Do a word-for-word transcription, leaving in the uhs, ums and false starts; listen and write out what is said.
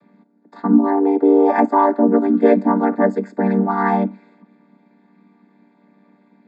Tumblr, maybe. I saw like a really good Tumblr post explaining why